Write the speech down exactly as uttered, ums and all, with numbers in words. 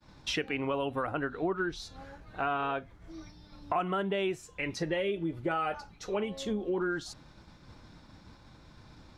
shipping well over one hundred orders uh, on Mondays, and today we've got twenty-two orders